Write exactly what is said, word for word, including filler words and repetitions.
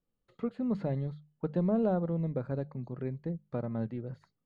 En los próximos años, Guatemala abre una embajada concurrente para Maldivas.